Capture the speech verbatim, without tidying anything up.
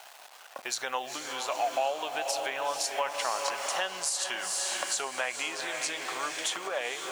is going to lose all of its valence electrons. It tends to. So magnesium's in group two A.